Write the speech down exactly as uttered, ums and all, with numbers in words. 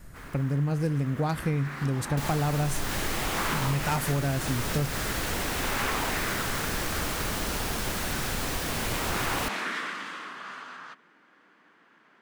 aprender más del lenguaje, de buscar palabras, metáforas y todo.